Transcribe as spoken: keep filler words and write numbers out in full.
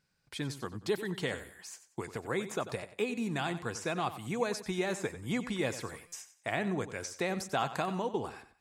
Options from different carriers, with rates up to eighty-nine percent off U S P S and U P S rates. And with the Stamps dot com mobile app.